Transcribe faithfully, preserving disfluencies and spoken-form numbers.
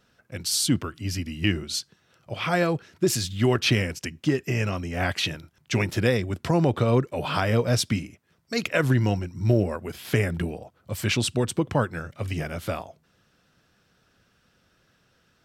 and super easy to use. Ohio, this is your chance to get in on the action. Join today with promo code Ohio S B. Make every moment more with FanDuel, official sportsbook partner of the N F L.